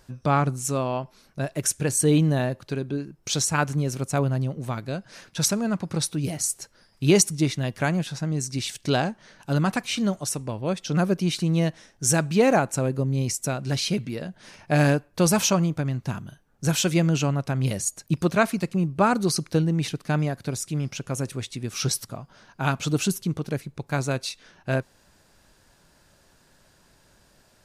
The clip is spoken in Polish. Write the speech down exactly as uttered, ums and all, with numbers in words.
bardzo ekspresyjne, które by przesadnie zwracały na nią uwagę. Czasami ona po prostu jest. Jest gdzieś na ekranie, czasami jest gdzieś w tle, ale ma tak silną osobowość, że nawet jeśli nie zabiera całego miejsca dla siebie, to zawsze o niej pamiętamy. Zawsze wiemy, że ona tam jest i potrafi takimi bardzo subtelnymi środkami aktorskimi przekazać właściwie wszystko, a przede wszystkim potrafi pokazać